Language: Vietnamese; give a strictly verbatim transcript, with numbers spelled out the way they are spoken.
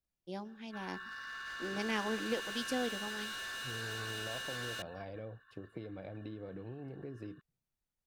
Thì không hay là thế nào, có- liệu có đi chơi được không anh? Ừm, nó không như cả ngày đâu, trừ khi mà em đi vào đúng những cái dịp